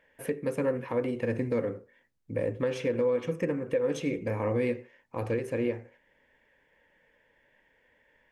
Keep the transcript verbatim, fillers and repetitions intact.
لفت مثلا حوالي تلاتين درجة، بقت ماشية اللي هو شفت لما بتبقى ماشي بالعربية على طريق سريع.